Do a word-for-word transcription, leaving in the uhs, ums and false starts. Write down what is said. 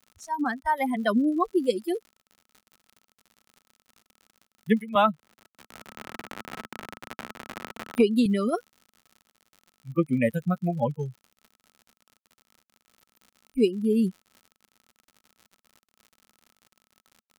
Sao mà anh ta lại hành động ngu ngốc như vậy chứ? Diêm Chuẩn mà. Chuyện gì nữa? Có chuyện này thắc mắc muốn hỏi cô. Chuyện gì?